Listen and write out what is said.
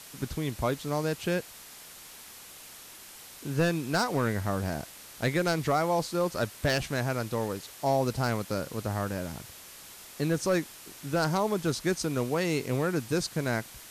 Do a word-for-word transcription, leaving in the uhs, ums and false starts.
between pipes and all that shit than not wearing a hard hat. I get on drywall stilts, I bash my head on doorways all the time with the with the hard hat on. And it's like the helmet just gets in the way, and we're at a disconnect